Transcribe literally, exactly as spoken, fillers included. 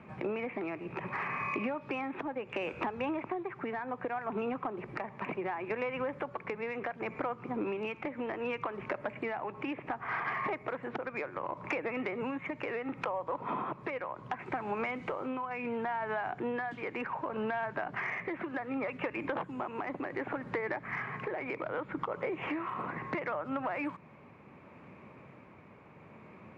Mire, señorita, yo pienso de que también están descuidando, creo, a los niños con discapacidad. Yo le digo esto porque vive en carne propia. Mi nieta es una niña con discapacidad autista. El profesor violó, quedó en denuncia, quedó en todo. Pero hasta el momento no hay nada, nadie dijo nada. Es una niña que ahorita su mamá es madre soltera, la ha llevado a su colegio, pero no hay...